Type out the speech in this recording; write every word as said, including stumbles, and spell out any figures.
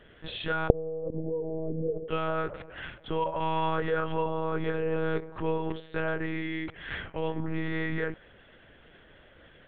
تو آیه های کوثری عمری